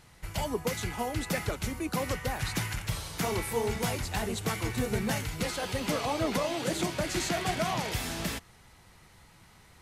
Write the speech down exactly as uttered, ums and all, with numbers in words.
All the boats and homes decked out to be called the best. Colorful lights adding sparkle to the night. Yes, I think we're on a roll. It's so fancy Seminole.